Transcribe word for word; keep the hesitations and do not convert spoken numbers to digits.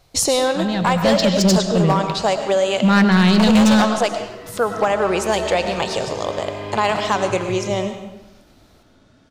soon. I feel like it just took me longer to like really, I guess it's almost like for whatever reason like dragging my heels a little bit, and I don't have a good reason